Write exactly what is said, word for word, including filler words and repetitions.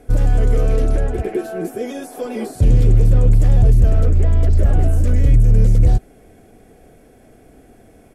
Bitch, you think it's funny shit, it's no cash out. Got me tweaked in the sky.